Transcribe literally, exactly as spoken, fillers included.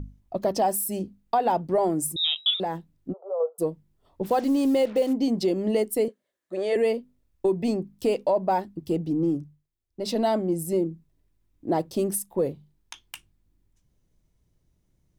ọkachasị ọla bronze na ndị ọzọ. Ụfọdụ n'ime ebe ndị njem nleta gụnyere Obi nke Ọba nke Benin, National Museum na King Square.